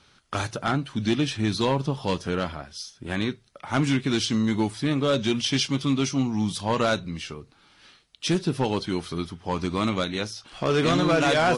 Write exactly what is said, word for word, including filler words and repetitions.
قطعا تو دلش هزار تا خاطره هست. یعنی همینجوری که داشتیم میگفتیم انگار از جلو چشمتون داشت اون روزها رد میشد. چه اتفاقاتی افتاده تو پادگان ولیعصر؟ پادگان ولیعصر